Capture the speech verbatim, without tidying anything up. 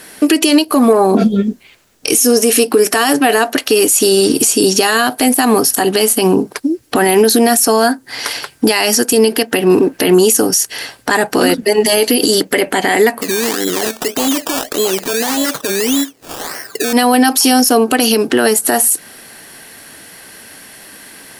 Siempre tiene como Ujú. sus dificultades, ¿verdad? Porque si, si ya pensamos tal vez en ponernos una soda, ya eso tiene que per- permisos para poder vender y preparar la comida, ¿verdad? Supongo que en el tema de la comida, una buena opción son, por ejemplo, estas